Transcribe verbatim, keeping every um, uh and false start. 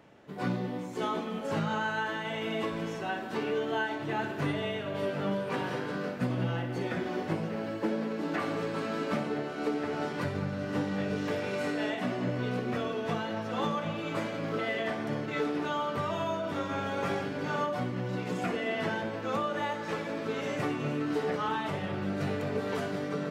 Sometimes I feel like I fail no matter what I do. And she said, you know I don't even care. You come over, no. She said, I know that you're busy. I am too.